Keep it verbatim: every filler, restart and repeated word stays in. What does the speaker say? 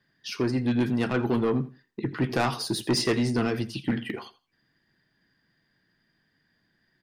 choisit de devenir agronome et plus tard se spécialise dans la viticulture.